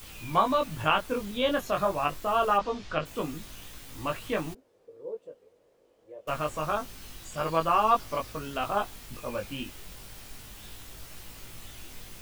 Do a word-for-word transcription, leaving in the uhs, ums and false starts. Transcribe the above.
मम भ्रातृव्येन सह वार्तालापं कर्तुं मह्यं रोचते, यतः सः सर्वदा प्रफुल्लः भवति।